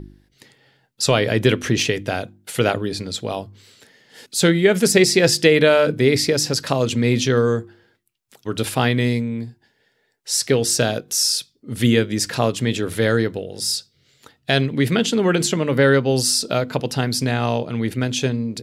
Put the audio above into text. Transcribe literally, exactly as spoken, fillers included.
So I, I did appreciate that for that reason as well. So you have this A C S data. The A C S has college major. We're defining skill sets via these college major variables. And we've mentioned the word instrumental variables a couple times now, and we've mentioned